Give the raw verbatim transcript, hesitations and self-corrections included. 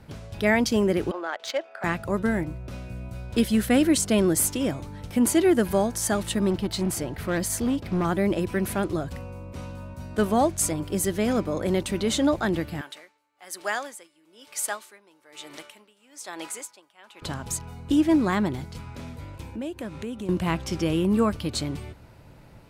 guaranteeing that it will not chip, crack, or burn. If you favor stainless steel, consider the Vault self-trimming kitchen sink for a sleek, modern apron front look. The Vault sink is available in a traditional undercounter, as well as a unique self-rimming version that can be used on existing countertops, even laminate. Make a big impact today in your kitchen.